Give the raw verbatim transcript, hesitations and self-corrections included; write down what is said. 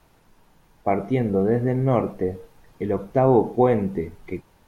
Partiendo desde el norte, el octavo puente que